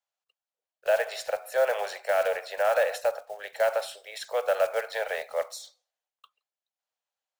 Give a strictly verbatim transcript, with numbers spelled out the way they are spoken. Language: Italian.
La registrazione musicale originale è stata pubblicata su disco dalla Virgin Records.